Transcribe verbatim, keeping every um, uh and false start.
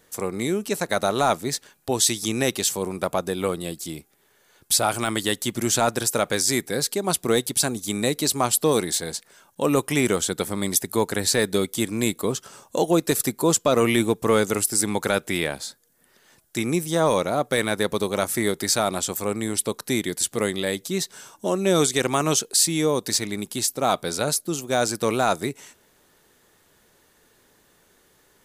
Φρονίου και θα καταλάβεις πως οι γυναίκες φορούν τα παντελόνια εκεί. Ψάχναμε για Κύπριους άντρες τραπεζίτες και μας προέκυψαν γυναίκες μαστόρισσες. Ολοκλήρωσε το φεμινιστικό κρεσέντο ο κυρ Νίκος, ο γοητευτικός παρολίγο πρόεδρος της Δημοκρατίας. Την ίδια ώρα, απέναντι από το γραφείο της Άννας Σοφρονίου στο κτίριο της πρώην Λαϊκής, ο νέος Γερμανός σι ι ο της Ελληνικής Τράπεζας τους βγάζει το λάδι